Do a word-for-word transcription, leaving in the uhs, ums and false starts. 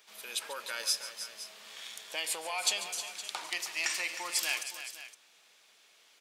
Finished pork, guys. Thanks for watching. We'll get to the intake ports next.